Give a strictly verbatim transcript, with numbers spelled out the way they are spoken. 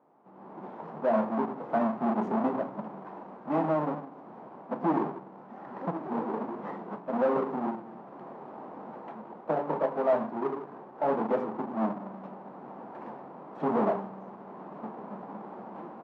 Now, trying to do the same thing. You know, material. And order to pour Coca-Cola into it, all the gas will put you through the light.